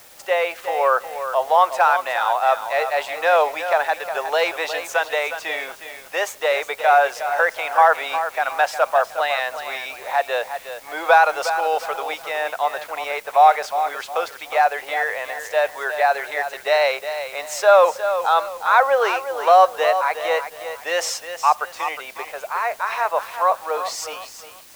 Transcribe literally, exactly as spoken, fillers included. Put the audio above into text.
Day for a long time now. Um, as you know, we kind of had to delay Vision Sunday to this day because Hurricane Harvey kind of messed up our plans. We had to move out of the school for the weekend on the twenty-eighth of August when we were supposed to be gathered here, and instead we were gathered here today. And so um, I really love that I get this opportunity because I, I have a front row seat